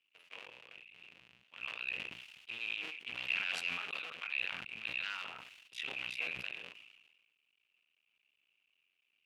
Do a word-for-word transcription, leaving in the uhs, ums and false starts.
bueno, de, y, y mañana llamarlo de otra manera, y mañana según me sienta yo.